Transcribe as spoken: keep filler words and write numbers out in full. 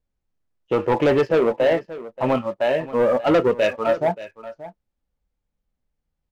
जो ढोकले जैसा ही होता है, खमन होता है, तो अलग होता है थोड़ा सा।